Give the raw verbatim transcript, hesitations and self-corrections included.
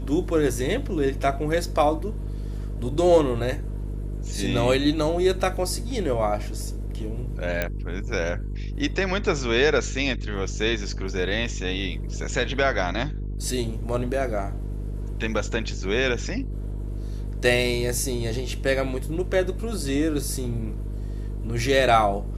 Du, por exemplo, ele tá com o respaldo do dono, né? Sim. Senão ele não ia estar tá conseguindo, eu acho, assim. Que um... É, pois é. E tem muita zoeira, assim, entre vocês, os cruzeirenses aí. Você é de B H, né? Sim, moro em B H. Tem bastante zoeira, assim? Tem, assim, a gente pega muito no pé do Cruzeiro, assim, no geral.